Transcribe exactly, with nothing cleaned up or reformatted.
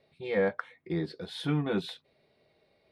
here is as soon as